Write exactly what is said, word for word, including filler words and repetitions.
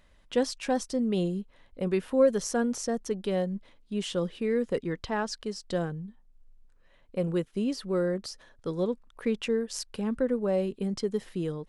Just trust in me, and before the sun sets again, you shall hear that your task is done." And with these words, the little creature scampered away into the field.